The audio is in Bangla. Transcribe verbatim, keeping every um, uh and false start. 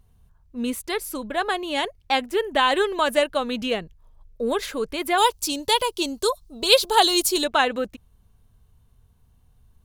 মিস্টার সুব্রামানিয়ান একজন দারুণ মজার কমেডিয়ান। ওঁর শোতে যাওয়ার চিন্তাটা কিন্তু বেশ ভালোই ছিল, পার্বতী।